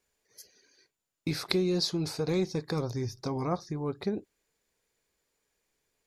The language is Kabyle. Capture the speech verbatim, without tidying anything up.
Yefka-as unefray takardit tawraɣt iwakken